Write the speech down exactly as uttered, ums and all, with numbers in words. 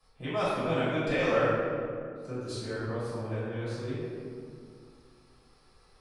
"He must have been a good tailor," said the Scarecrow somewhat enviously.